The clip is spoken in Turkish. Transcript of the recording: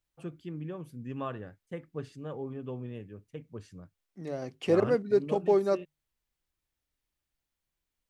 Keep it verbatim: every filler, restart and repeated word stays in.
çok kim biliyor musun? Di Maria. Tek başına oyunu domine ediyor. Tek başına. Ya Yani Kerem'e bile bunların top oynat hepsi